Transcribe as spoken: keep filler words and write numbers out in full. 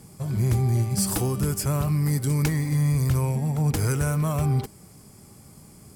همین نیست خودتم میدونی اینو دل من